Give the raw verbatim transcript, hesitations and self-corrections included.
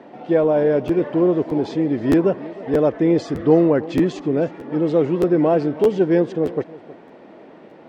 que ela é a diretora do Comecinho de Vida e ela tem esse dom artístico, né? E nos ajuda demais em todos os eventos que nós participamos.